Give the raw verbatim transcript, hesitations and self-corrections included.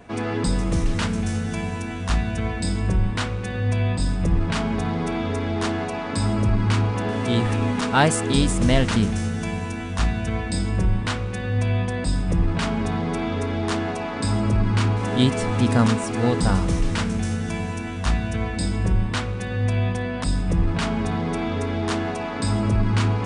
If ice is melted, it becomes water.